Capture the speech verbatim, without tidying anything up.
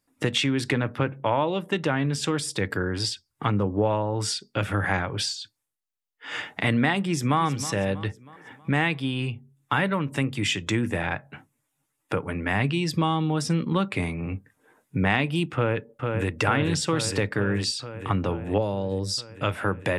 that she was going to put all of the dinosaur stickers on the walls of her house. And Maggie's mom said, "Maggie, I don't think you should do that." But when Maggie's mom wasn't looking, Maggie put, put the dinosaur put, stickers put, put, on the walls put, of her bedroom.